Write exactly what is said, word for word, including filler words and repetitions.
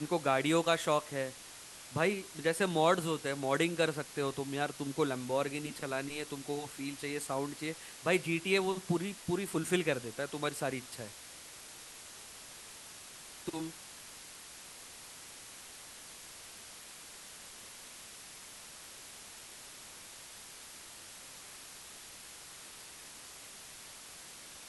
जिनको गाड़ियों का शौक है, भाई जैसे मॉड्स होते हैं, मॉडिंग कर सकते हो तुम यार, तुमको लैम्बोर्गिनी चलानी है, तुमको वो फील चाहिए, साउंड चाहिए, भाई जीटीए वो पूरी पूरी फुलफिल कर देता है तुम्हारी सारी इच्छा है। तुम